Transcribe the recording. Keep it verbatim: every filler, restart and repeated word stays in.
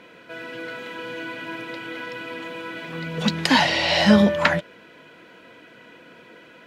What the hell are you?